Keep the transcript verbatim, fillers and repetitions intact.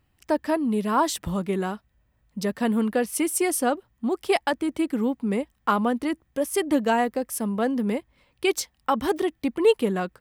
तखन निराश भऽ गेलाह जखन हुनकर शिष्यसभ मुख्य अतिथिक रूपमे आमन्त्रित प्रसिद्ध गायकक सम्बन्धमे किछु अभद्र टिप्पणी केलक।